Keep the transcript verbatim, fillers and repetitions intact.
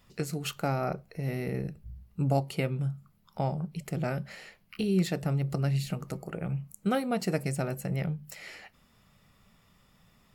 z łóżka yy, bokiem, o i tyle. I że tam nie podnosić rąk do góry. No i macie takie zalecenie.